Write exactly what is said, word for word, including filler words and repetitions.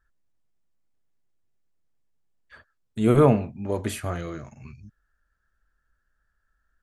游泳我不喜欢游泳，